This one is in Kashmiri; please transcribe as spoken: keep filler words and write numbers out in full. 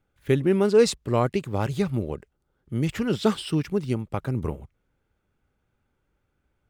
فلمہ منٛز ٲسۍ پلاٹٕکۍ واریاہ موڑ! مےٚ چھنہٕ زانٛہہ سوچمت یم پکن برٛونٛٹھ۔